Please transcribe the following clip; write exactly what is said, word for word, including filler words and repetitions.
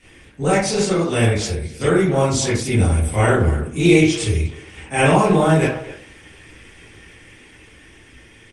Lexus of Atlantic City, thirty-one sixty-nine Firebird E H T, and online at